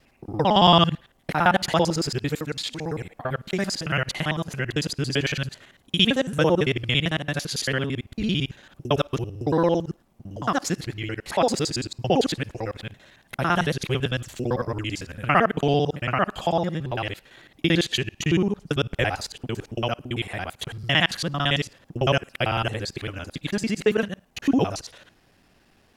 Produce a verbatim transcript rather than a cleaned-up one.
Wrong. God tells us a different story. Our gifts and our talents and our dispositions, even though they may not necessarily be what the world wants it to be or tells us is most important, God has given them for a reason. And our goal and our calling in life is to do the best with what we have, to maximize what God has given us, because He's given it to us.